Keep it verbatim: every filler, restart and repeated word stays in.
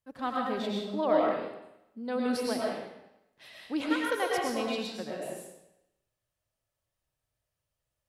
The confrontation with glory. No new slayer. We have some explanations for this.